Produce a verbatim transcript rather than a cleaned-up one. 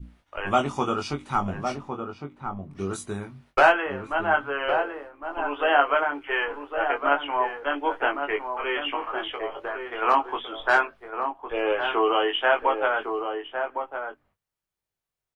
ولی خدا رو شکر تموم ولی خدا رو شکر تموم درسته؟ بله درسته؟ من از بله من روزهای اول هم که خدمت شما بودم گفتم که کار شما در تهران خصوصا تهران خصوصا شورای شهر با توجه شورای شهر با توجه